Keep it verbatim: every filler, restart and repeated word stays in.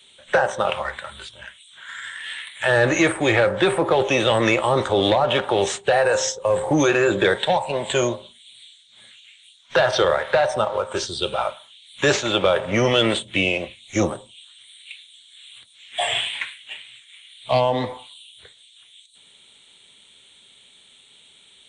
That's not hard to understand. And if we have difficulties on the ontological status of who it is they're talking to, that's all right. That's not what this is about. This is about humans being human. Um,